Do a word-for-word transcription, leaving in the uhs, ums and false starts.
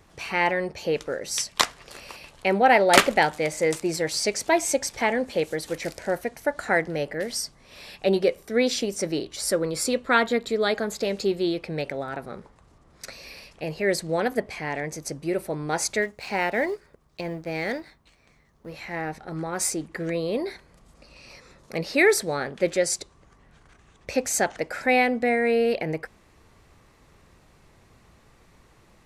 pattern papers. And what I like about this is these are six by six pattern papers, which are perfect for card makers, and you get three sheets of each. So when you see a project you like on Stamp T V, you can make a lot of them. And here's one of the patterns. It's a beautiful mustard pattern, and then we have a mossy green. And here's one that just picks up the cranberry and the